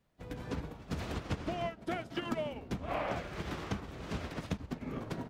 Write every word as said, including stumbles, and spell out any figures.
For test judo!